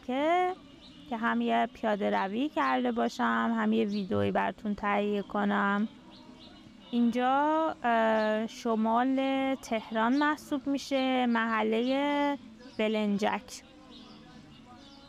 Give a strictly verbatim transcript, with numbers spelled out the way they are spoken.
که که هم یه پیاده روی کرده باشم، هم یه ویدئویی براتون تهیه کنم. اینجا شمال تهران محسوب میشه، محله بلنجک.